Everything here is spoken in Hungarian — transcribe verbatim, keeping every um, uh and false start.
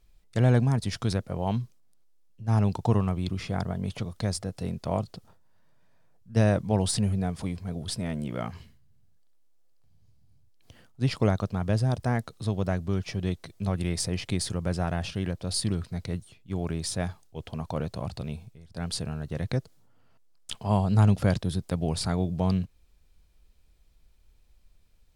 Jelenleg március közepe van, nálunk a koronavírus járvány még csak a kezdetén tart, de valószínű, hogy nem fogjuk megúszni ennyivel. Az iskolákat már bezárták, az óvodák, bölcsődők nagy része is készül a bezárásra, illetve a szülőknek egy jó része otthon akarja tartani értelemszerűen a gyereket. A nálunk fertőzöttebb országokban